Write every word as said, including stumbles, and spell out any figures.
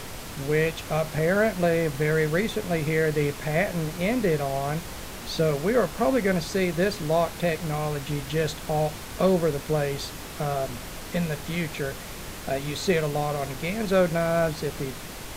which apparently very recently here the patent ended on. So we are probably going to see this lock technology just all over the place um, in the future. Uh, you see it a lot on Ganzo knives. If you